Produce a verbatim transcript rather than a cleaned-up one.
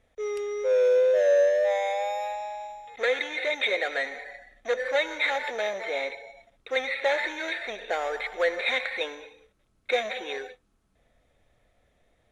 Ladies and gentlemen, the plane has landed. Please fasten your seatbelt when taxiing. Thank you.